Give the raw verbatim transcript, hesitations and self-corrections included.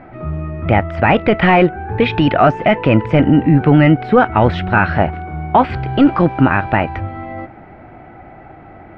Der zweite Teil besteht aus ergänzenden Übungen zur Aussprache, oft in Gruppenarbeit.